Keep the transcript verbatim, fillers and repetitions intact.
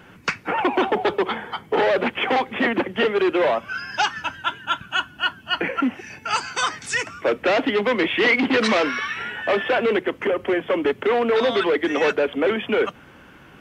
Åh, dat jongetje, dat kinderen door. Fantastisch, je moet me shaken hier, man. I was sitting on the computer playing some day pool, no, nobody like getting hot this mouse now.